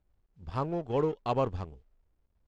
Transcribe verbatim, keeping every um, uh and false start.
ভাঙো গড়ো আবার ভাঙো।